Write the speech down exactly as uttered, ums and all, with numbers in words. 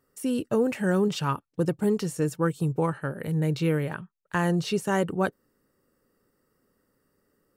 C owned her own shop with apprentices working for her in Nigeria, and she said what